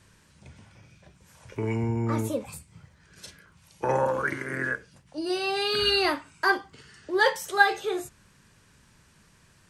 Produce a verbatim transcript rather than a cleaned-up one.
Mm. Así ves. Oh, yeah. Yeah. Um, looks like his